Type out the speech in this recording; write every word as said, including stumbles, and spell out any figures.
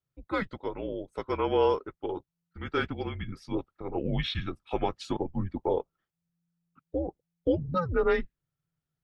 深海とかの魚は、やっぱ、冷たいところの海で育てたから美味しいじゃん。ハマチとかブリとか。お、こんなんじゃない